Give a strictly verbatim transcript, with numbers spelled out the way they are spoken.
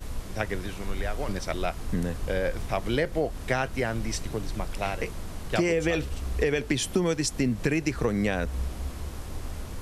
θα κερδίζουν όλοι οι αγώνες, αλλά ναι. ε, θα βλέπω κάτι αντίστοιχο της McLaren. Και, και ευελ, ευελπιστούμε ότι στην τρίτη χρονιά